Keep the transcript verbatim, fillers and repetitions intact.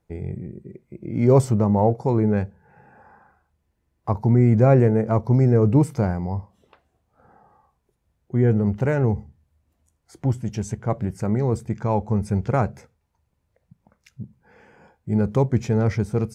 i osudama okoline, ako mi i dalje ne, ako mi ne odustajemo, u jednom trenu spustit će se kapljica milosti kao koncentrat i natopit će naše srce